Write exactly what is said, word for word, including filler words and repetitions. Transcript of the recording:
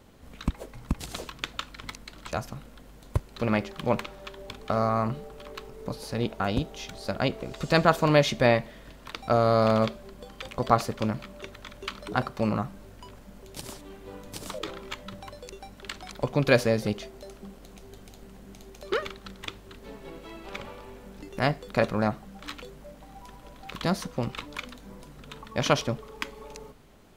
Și asta. Punem aici. Bun. Uh, pot să sări aici. Să, aici. Putem platformele și pe uh, copaci să punem. Hai că pun una. Oricum trebuie să ies de aici. Hm? Eh? Care e problema? Puteam să pun. Eu așa știu.